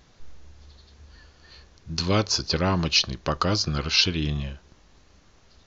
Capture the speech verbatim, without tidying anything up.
двадцать рамочный показано расширение